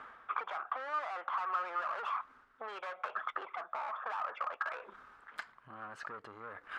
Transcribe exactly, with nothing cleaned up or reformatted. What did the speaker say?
to jump through and a time where we really needed things to be simple. So that was really great. Uh, that's great to hear.